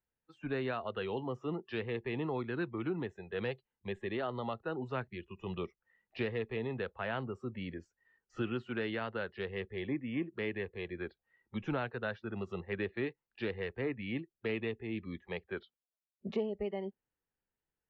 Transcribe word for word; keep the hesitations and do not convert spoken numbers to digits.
Süreyya aday olmasın, C H P'nin oyları bölünmesin demek, meseleyi anlamaktan uzak bir tutumdur. C H P'nin de payandası değiliz. Sırrı Süreyya da C H P'li değil, B D P'lidir. Bütün arkadaşlarımızın hedefi C H P değil, B D P'yi büyütmektir. C H P'den